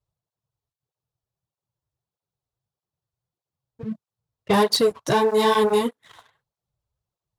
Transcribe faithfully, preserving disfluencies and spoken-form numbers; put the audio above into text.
Gerçekten, yani